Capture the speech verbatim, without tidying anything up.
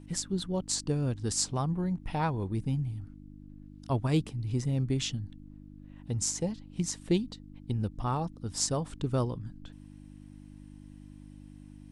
This was what stirred the slumbering power within him, awakened his ambition, and set his feet in the path of self-development.